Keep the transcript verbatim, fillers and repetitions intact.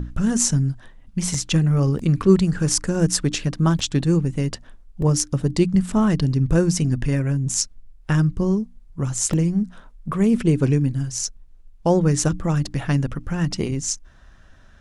person, Missus General, including her skirts, which had much to do with it, was of a dignified and imposing appearance, ample, rustling, gravely voluminous, always upright behind the proprieties.